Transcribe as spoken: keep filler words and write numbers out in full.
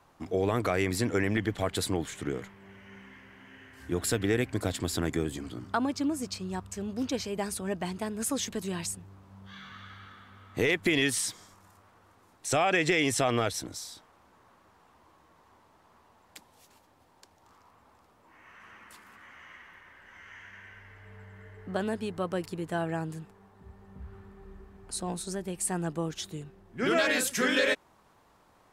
Oğlan gayemizin önemli bir parçasını oluşturuyor. Yoksa bilerek mi kaçmasına göz yumdun? Amacımız için yaptığım bunca şeyden sonra benden nasıl şüphe duyarsın? Hepiniz sadece insanlarsınız. Bana bir baba gibi davrandın. Sonsuza dek sana borçluyum. Lunaris külleri...